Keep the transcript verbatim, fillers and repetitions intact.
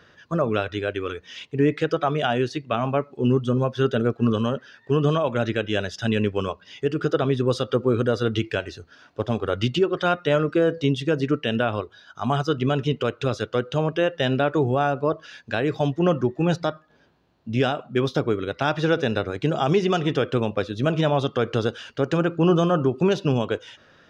মানে অগ্ৰাধিকাৰ দিব লাগে কিন্তু এই ক্ষেত্ৰত আমি আই অ' চিক বাৰম্বাৰ অনুৰোধ জনোৱাৰ পিছত তেওঁলোকে কোনো ধৰণৰ কোনো ধৰণৰ অগ্ৰাধিকাৰ দিয়া নাই স্থানীয় নিবনুৱাক এইটো ক্ষেত্ৰত আমি যুৱ ছাত্ৰ পৰিষদে আচলতে ধিক্কাৰ দিছোঁ প্ৰথম কথা দ্বিতীয় কথা তেওঁলোকে তিনিচুকীয়া যিটো টেণ্ডাৰ হ'ল আমাৰ হাতত যিমানখিনি তথ্য আছে তথ্যমতে টেণ্ডাৰটো হোৱাৰ আগত গাড়ী সম্পূৰ্ণ ডকুমেণ্টছ তাত দিয়া ব্যৱস্থা কৰিব লাগে তাৰপিছতে টেণ্ডাৰ হয় কিন্তু আমি যিমানখিনি তথ্য গম পাইছোঁ যিমানখিনি আমাৰ ওচৰত তথ্য আছে তথ্যমতে কোনো ধৰণৰ ডকুমেণ্টছ নোহোৱাকৈ